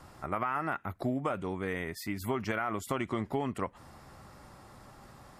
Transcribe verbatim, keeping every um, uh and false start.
a La Habana, a Cuba, dove si svolgerà lo storico incontro